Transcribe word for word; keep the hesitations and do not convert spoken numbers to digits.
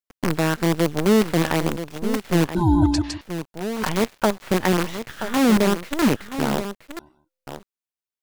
waren sowohl von einem tiefen Gut als auch von einem strahlenden Königsblau.